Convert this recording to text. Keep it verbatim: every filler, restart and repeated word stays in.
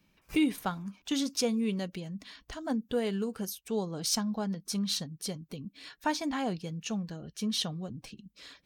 狱方就是监狱那边，他们对 Lucas 做了相关的精神鉴定，发现他有严重的精神问题。